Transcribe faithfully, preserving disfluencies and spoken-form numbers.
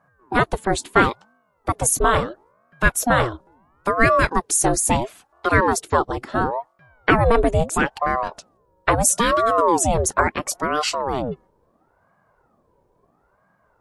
Not the first fight, but the smile. That smile. The one that looked so safe, it almost felt like home. I remember the exact moment. I was standing in the museum's art exploration wing.